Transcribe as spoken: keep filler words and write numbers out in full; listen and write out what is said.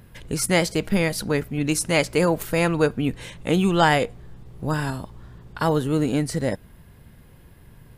They snatched their parents away from you. They snatched their whole family away from you. And you like, wow, I was really into that.